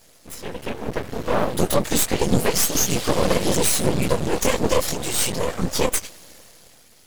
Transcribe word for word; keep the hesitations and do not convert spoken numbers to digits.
D'autant plus que les nouvelles sources du coronavirus venues d'Angleterre ou d'Afrique du Sud inquiètent.